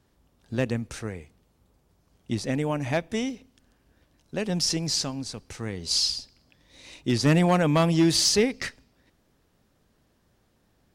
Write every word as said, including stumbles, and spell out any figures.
Let them pray. Is anyone happy? Let them sing songs of praise. Is anyone among you sick?